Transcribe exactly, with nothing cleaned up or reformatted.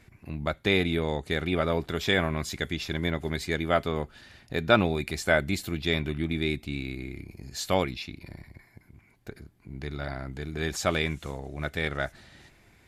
un batterio che arriva da oltreoceano, non si capisce nemmeno come sia arrivato eh, da noi, che sta distruggendo gli uliveti storici eh, della, del, del Salento, una terra